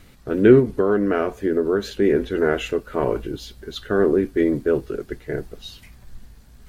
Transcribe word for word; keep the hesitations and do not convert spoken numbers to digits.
A new Bournemouth University International Colleges is currently being built at the campus.